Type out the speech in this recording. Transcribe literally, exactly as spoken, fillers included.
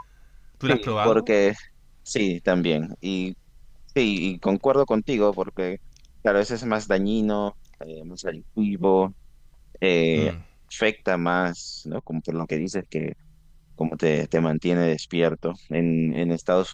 ¿Tú la has Sí, probado? porque sí, también. Y sí, y concuerdo contigo porque, claro, ese es más dañino, eh, más adictivo, eh, Mm, afecta más, ¿no? Como por lo que dices que como te, te mantiene despierto. En, en Estados